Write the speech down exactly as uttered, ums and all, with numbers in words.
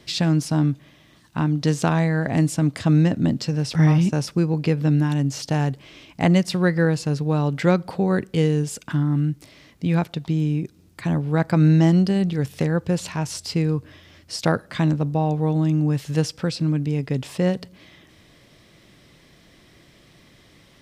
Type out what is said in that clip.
shown some um, desire and some commitment to this right. process, we will give them that instead. And it's rigorous as well. Drug court is, um, you have to be kind of recommended. Your therapist has to start kind of the ball rolling with this person would be a good fit.